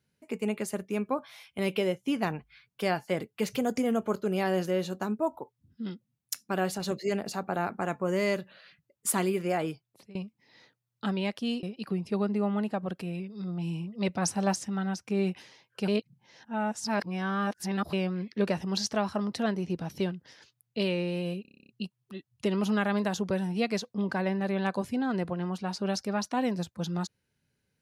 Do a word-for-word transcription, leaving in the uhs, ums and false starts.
que tiene que ser tiempo en el que decidan qué hacer, que es que no tienen oportunidades de eso tampoco, mm. para esas opciones, o sea, para, para poder salir de ahí. Sí. A mí aquí, y coincido contigo, Mónica, porque me, me pasa las semanas que, que, que lo que hacemos es trabajar mucho la anticipación. Eh, y tenemos una herramienta súper sencilla que es un calendario en la cocina donde ponemos las horas que va a estar, entonces pues más